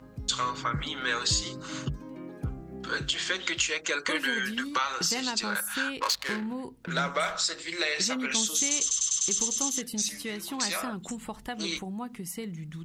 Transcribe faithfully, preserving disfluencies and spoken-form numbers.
sera en famille, mais aussi du fait que tu es quelqu'un de, de balancé, je dirais. Parce que là-bas, cette ville-là, elle s'appelle Soso. Et pourtant, c'est une situation assez inconfortable pour moi que celle du doute.